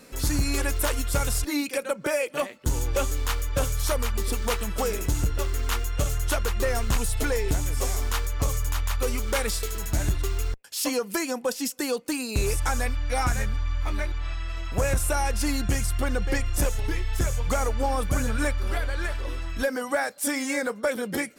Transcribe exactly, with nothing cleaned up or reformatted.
See the type you try to sneak at the back, no. Uh, uh, show me what you're working with. Uh, uh, drop it down, do a split. Uh, uh, girl, you better shit. She a vegan, but she still thick. I'm that nigga, I'm that Westside G, big sprinter, big tipper. Grab the ones, bring the liquor. Let me ride T in the basement, big